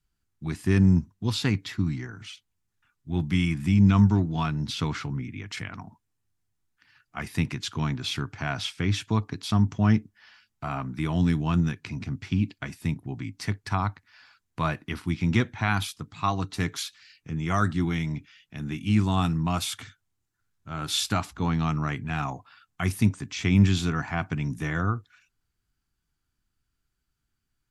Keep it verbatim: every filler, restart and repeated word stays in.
within, we'll say two years, will be the number one social media channel. I think it's going to surpass Facebook at some point. Um, the only one that can compete, I think, will be TikTok. But if we can get past the politics and the arguing and the Elon Musk uh, stuff going on right now, I think the changes that are happening there